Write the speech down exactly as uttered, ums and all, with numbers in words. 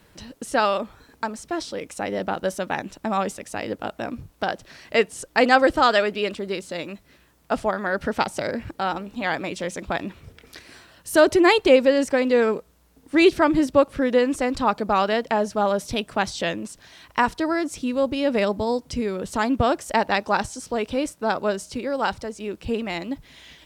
So I'm especially excited about this event. I'm always excited about them. But it's I never thought I would be introducing a former professor um, here at Majors and Quinn. So tonight, David is going to read from his book, Prudence, and talk about it, as well as take questions. Afterwards, he will be available to sign books at that glass display case that was to your left as you came in.